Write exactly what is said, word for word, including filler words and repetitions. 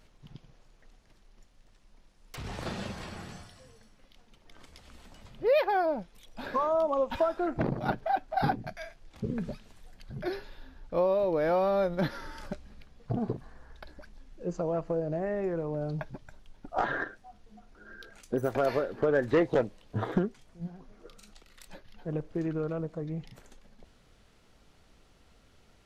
Yeah! Oh, motherfucker! Oh, weón. Esa weá fue de negro, weón. Esa fue, fue, fue del Jason. El espíritu del Ale está aquí.